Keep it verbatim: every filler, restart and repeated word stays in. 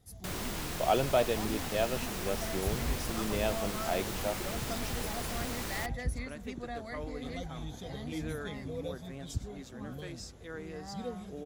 Vor allem bei der militärischen Version sind die näheren Eigenschaften But I think that they're probably um, either more advanced user interface areas or